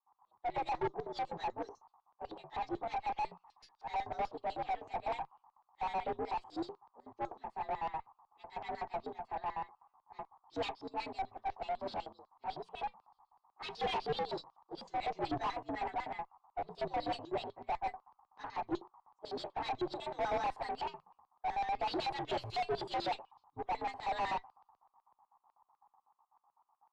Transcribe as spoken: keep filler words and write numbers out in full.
Sebenarnya bukunya sih bagus, ilustrasi mengatakan uh, bahwa kita ini harus ada uh, regulasi untuk masalah yang katakanlah tadi masalah uh, keyakinan dan kepercayaan ini. Nah ini sekarang akhir-akhir ini ini sebenarnya sudah dibahas di mana-mana. Tapi saya melihat juga di pendapat Pak Habib, ini Pak Habib ingin membawakannya uh, dari kata presiden ini saja, bukan masalah